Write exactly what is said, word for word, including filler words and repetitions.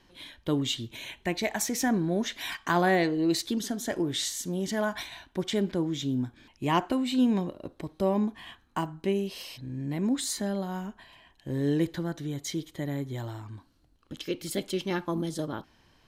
touží. Takže asi jsem muž, ale s tím jsem se už smířila. Po čem toužím? Já toužím po tom, abych nemusela litovat věcí, které dělám. Počkej, ty se chceš nějak omezovat.